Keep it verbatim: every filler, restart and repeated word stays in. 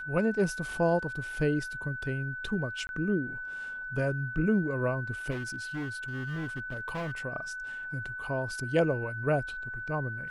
When it is the fault of the face to contain too much blue, then blue around the face is used to remove it by contrast and to cause the yellow and red to predominate.